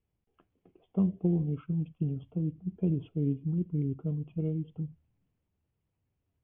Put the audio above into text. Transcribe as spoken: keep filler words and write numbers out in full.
Стан полон решимости не оставить ни пяди своей земли боевикам и террористам.